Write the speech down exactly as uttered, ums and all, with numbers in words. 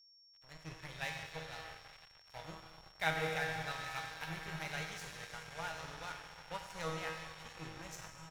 นั่นคือไฮไลท์ของพวกเราของการบริการของเราครับอันนี้คือไฮไลท์ที่สุดเลยครับเพราะว่าเรารู้ว่าโฮสเทลเนี่ยที่อื่นไม่สามารถ